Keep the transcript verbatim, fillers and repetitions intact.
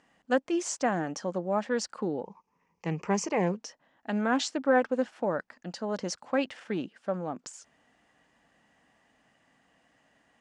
Let these stand till the water is cool, then press it out and mash the bread with a fork until it is quite free from lumps.